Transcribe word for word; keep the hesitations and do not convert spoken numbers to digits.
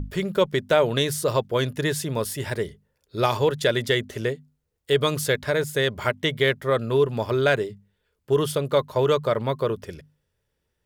ରଫିଙ୍କ ପିତା ଉଣେଇଶ ଶହ ପଇଁତିରିଶି ମସିହାରେ ଲାହୋର ଚାଲିଯାଇଥିଲେ ଏବଂ ସେଠାରେ ସେ ଭାଟି ଗେଟ୍‌ର ନୁର୍ ମହଲ୍ଲାରେ ପୁରୁଷଙ୍କ କ୍ଷୌରକର୍ମ କରୁଥିଲେ ।